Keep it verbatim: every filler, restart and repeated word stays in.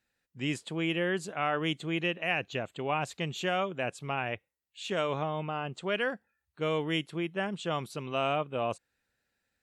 These tweeters are retweeted at Jeff Dwoskin Show. That's my show home on Twitter. Go retweet them. Show them some love. They'll